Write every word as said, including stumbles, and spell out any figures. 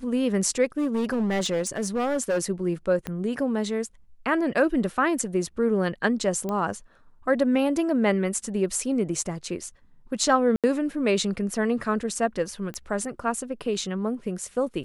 believe in strictly legal measures as well as those who believe both in legal measures and in open defiance of these brutal and unjust laws, are demanding amendments to the obscenity statutes, which shall remove information concerning contraceptives from its present classification among things filthy,